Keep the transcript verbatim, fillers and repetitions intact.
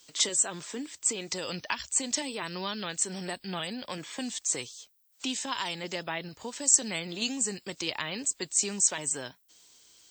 Matches am fünfzehnten und achtzehnten Januar neunzehnhundertneunundfünfzig. Die Vereine der beiden professionellen Ligen sind mit D eins bzw.